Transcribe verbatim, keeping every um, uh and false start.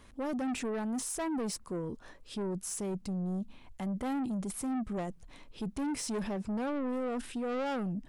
"Why don't you run a Sunday school?" he would say to me, and then in the same breath, "He thinks you have no will of your own."